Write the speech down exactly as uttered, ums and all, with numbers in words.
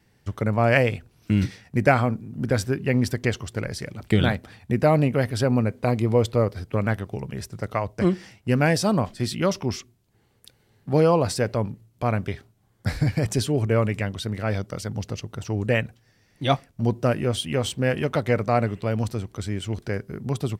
asukkainen vai ei. Mm. Niin tämähän on, mitä sitten jengistä keskustelee siellä. Kyllä. Näin. Niin tämä on niinku ehkä semmoinen, että tämäkin voisi toivottavasti tulla näkökulmia tätä kautta. Mm. Ja mä en sano, siis joskus voi olla se, että on parempi, että se suhde on ikään kuin se, mikä aiheuttaa sen mustasukkaisuuden. Ja. Mutta jos, jos me joka kerta aina, kun tulee mustasukkaisia suhteita, mustasuk,